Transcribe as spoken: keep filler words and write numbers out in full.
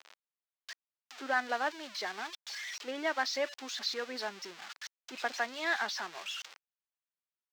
Durant l'edat mitjana, l'illa va ser possessió bizantina i pertanyia a Samos.